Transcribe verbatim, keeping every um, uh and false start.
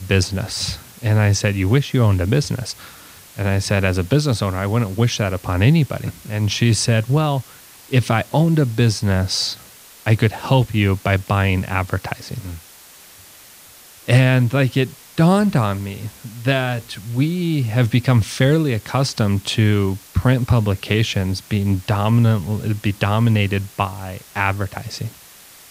business. And I said, you wish you owned a business. And I said, as a business owner, I wouldn't wish that upon anybody. And she said, well, if I owned a business, I could help you by buying advertising. Mm. And like it dawned on me that we have become fairly accustomed to print publications being dominant, be dominated by advertising.